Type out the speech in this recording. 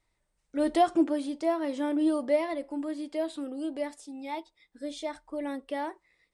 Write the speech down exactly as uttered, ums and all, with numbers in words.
L'auteur-compositeur est Jean-Louis Aubert et les compositeurs sont Louis Bertignac, Richard Kolinka,